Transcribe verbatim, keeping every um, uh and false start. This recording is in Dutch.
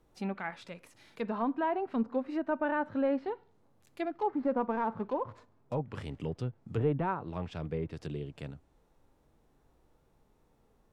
in elkaar steekt. Ik heb de handleiding van het koffiezetapparaat gelezen. Ik heb een koffiezetapparaat gekocht. Ook begint Lotte Breda langzaam beter te leren kennen.